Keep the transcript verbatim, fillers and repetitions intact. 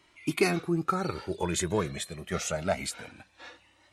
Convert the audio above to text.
Ikään kuin karhu olisi voimistellut jossain lähistöllä.